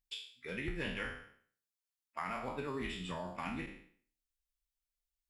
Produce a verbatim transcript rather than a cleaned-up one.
Go to your vendor, find out what their reasons are, find your